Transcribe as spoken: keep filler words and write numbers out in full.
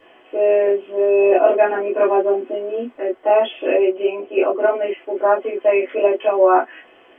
z organami prowadzącymi. Też dzięki ogromnej współpracy i w tej chwili czoła